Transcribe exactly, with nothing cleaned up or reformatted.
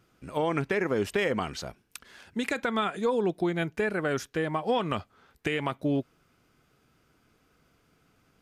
on terveysteemansa. Mikä tämä joulukuinen terveysteema on? Teemakuu